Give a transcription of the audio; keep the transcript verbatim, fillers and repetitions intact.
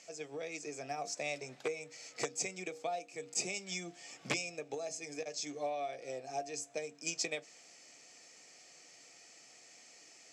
Positive raise is an outstanding thing. Continue to fight. Continue being the blessings that you are. And I just thank each and every